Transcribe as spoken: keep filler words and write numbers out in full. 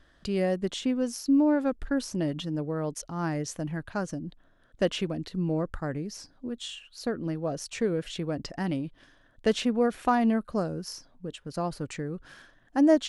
idea that she was more of a personage in the world's eyes than her cousin, that she went to more parties, which certainly was true if she went to any, that she wore finer clothes, which was also true, and that